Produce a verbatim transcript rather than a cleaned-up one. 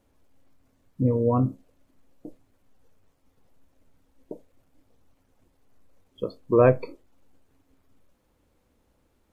new one, just black.